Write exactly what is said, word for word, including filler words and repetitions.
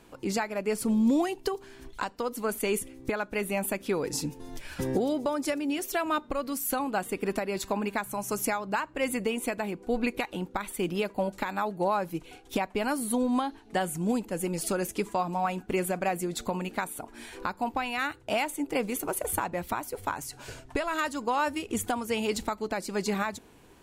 E já agradeço muito a todos vocês pela presença aqui hoje. O Bom Dia Ministro é uma produção da Secretaria de Comunicação Social da Presidência da República em parceria com o Canal Gov, que é apenas uma das muitas emissoras que formam a Empresa Brasil de Comunicação. Acompanhar essa entrevista, você sabe, é fácil, fácil. Pela Rádio Gov, estamos em rede facultativa de rádio